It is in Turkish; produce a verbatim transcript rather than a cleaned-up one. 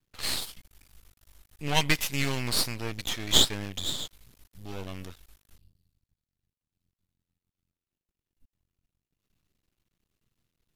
Muhabbetin iyi olmasında bitiyor işte mevzus bu alanda.